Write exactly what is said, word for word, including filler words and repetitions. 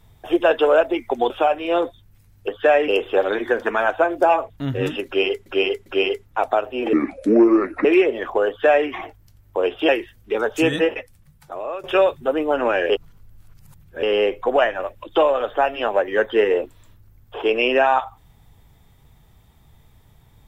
La fiesta de chocolate, como dos años, se, se realiza en Semana Santa, uh-huh. Es decir, que, que, que a partir del jueves que viene, el jueves seis, jueves seis, viernes siete, ¿sí? Sábado ocho, domingo nueve. Eh, como bueno, todos los años Bariloche genera